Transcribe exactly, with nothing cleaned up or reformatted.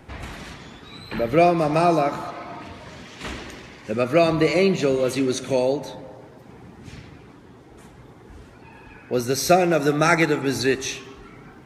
The Avram HaMalach, the Avram the angel, as he was called, was the son of the Maggid of Mezritch.